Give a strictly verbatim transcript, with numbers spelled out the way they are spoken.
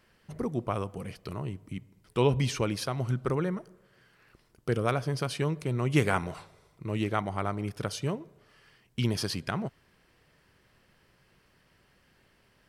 preocupado por esto, ¿no? Y, y todos visualizamos el problema, pero da la sensación que no llegamos, no llegamos a la administración y necesitamos